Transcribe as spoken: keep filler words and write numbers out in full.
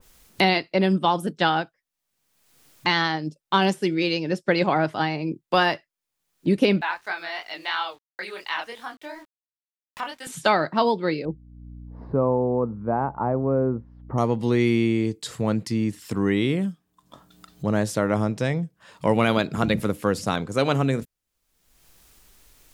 and it, it involves a duck. And honestly, reading it is pretty horrifying. But you came back from it, and now are you an avid hunter? How did this start? How old were you? So that I was probably twenty-three when I started hunting, or when I went hunting for the first time. Because I went hunting